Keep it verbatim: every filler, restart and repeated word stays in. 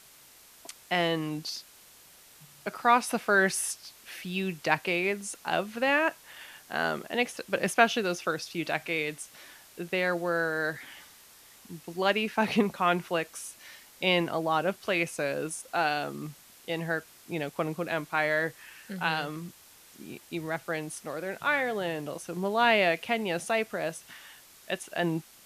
And across the first few decades of that, um, and ex- but especially those first few decades, there were bloody fucking conflicts in a lot of places um, in her, you know, quote unquote empire. Mm-hmm. Um, you, you referenced Northern Ireland, also Malaya, Kenya, Cyprus. It's and